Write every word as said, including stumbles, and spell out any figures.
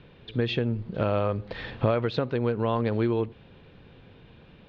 mission. Um, however, something went wrong, and we will